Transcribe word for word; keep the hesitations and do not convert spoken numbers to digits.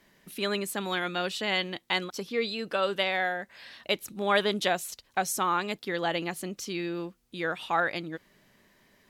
feeling a similar emotion. And to hear you go there, it's more than just a song. You're letting us into your heart and your